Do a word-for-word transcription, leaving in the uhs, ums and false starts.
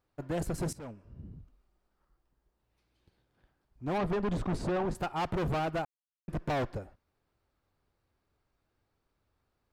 desta sessão. Não havendo discussão, está aprovada a pauta.